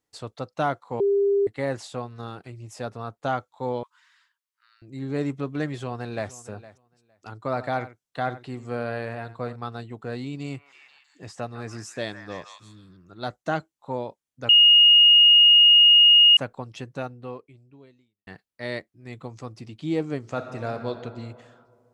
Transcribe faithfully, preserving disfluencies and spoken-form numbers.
sotto attacco, Kherson è iniziato un attacco, i veri problemi sono nell'est. Ancora Kar- Kharkiv è ancora in mano agli ucraini e stanno resistendo. Mm, L'attacco da sta concentrando in due linee è nei confronti di Kiev, infatti l'aeroporto di